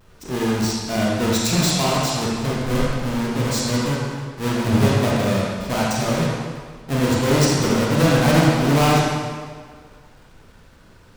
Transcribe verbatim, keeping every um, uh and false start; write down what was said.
is uh, there's two spots with QuickBook when you're going to snowboard where you hit like a plateau, and there's ways to get over there. I didn't realize